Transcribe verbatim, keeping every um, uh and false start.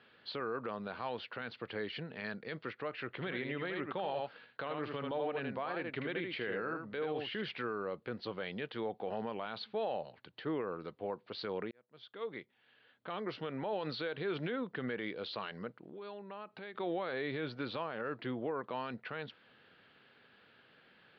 served on the House Transportation and Infrastructure Committee, and you may recall Congressman Moen invited committee chair Bill Schuster of Pennsylvania to Oklahoma last fall to tour the port facility at Muskogee. Congressman Moen said his new committee assignment will not take away his desire to work on transportation.